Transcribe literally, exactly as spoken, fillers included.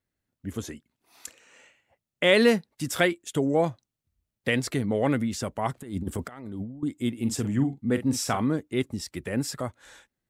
Vi får se. Alle de tre store danske morgenaviser bragte i den forgangne uge et interview med den samme etniske dansker,